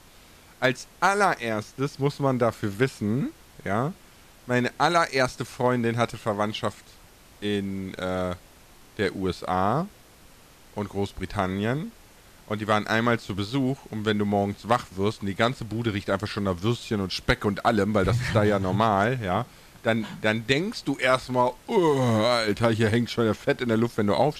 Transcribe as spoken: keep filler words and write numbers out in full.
Als allererstes muss man dafür wissen, ja, meine allererste Freundin hatte Verwandtschaft in äh, der U S A und Großbritannien. Und die waren einmal zu Besuch und wenn du morgens wach wirst und die ganze Bude riecht einfach schon nach Würstchen und Speck und allem, weil das ist da ja normal, ja, dann, dann denkst du erstmal, oh, Alter, hier hängt schon der Fett in der Luft, wenn du aufstehst.